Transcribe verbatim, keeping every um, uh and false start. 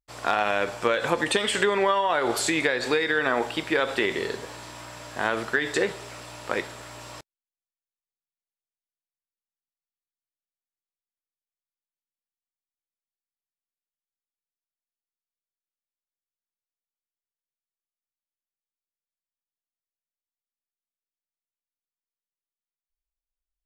Uh, but hope your tanks are doing well. I will see you guys later, and I will keep you updated. Have a great day. Bye.